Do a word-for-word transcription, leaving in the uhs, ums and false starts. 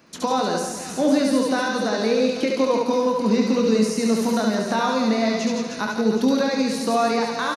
Escolas, um resultado da lei que colocou no currículo do ensino fundamental e médio a cultura e história